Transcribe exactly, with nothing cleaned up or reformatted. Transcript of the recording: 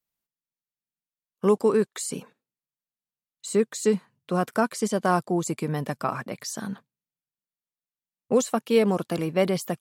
Luku yksi. Syksy tuhatkaksisataakuusikymmentäkahdeksan. Usva kiemurteli vedestä